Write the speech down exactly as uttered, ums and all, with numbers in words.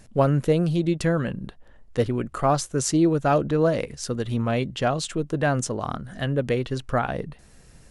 One thing he determined, that he would cross the sea without delay, so that he might joust with the dansellon and abate his pride.